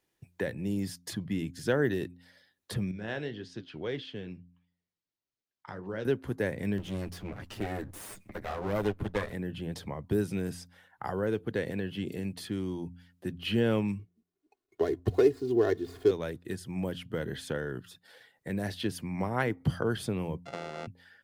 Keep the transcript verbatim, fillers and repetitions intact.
that needs to be exerted to manage a situation, I'd rather put that energy into my kids. Like, I'd rather put that energy into my business. I'd rather put that energy into the gym, like places where I just feel like it's much better served. And that's just my personal opinion.